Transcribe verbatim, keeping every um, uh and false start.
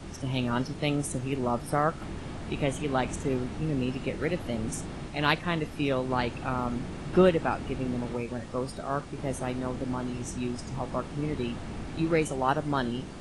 to hang on to things, so he loves Ark because he likes to, you know, me to get rid of things. And I kind of feel like um, good about giving them away when it goes to Ark because I know the money is used to help our community. You raise a lot of money